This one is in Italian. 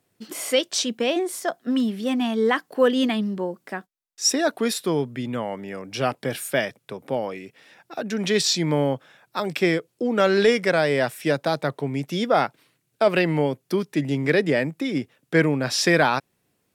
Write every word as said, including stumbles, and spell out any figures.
Se ci penso, mi viene l'acquolina in bocca. Se a questo binomio già perfetto poi aggiungessimo anche un'allegra e affiatata comitiva, avremmo tutti gli ingredienti per una serata